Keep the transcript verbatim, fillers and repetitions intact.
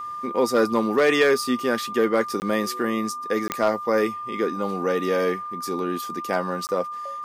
It also has normal radio, so you can actually go back to the main screens, exit CarPlay. You got your normal radio, auxiliaries for the camera and stuff.